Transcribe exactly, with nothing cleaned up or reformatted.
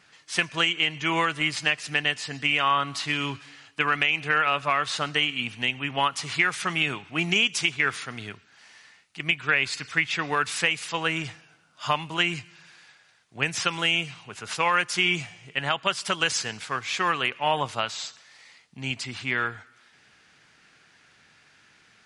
simply endure these next minutes and be on to the remainder of our Sunday evening. We want to hear from you. We need to hear from you. Give me grace to preach your word faithfully, humbly, winsomely, with authority, and help us to listen, for surely all of us need to hear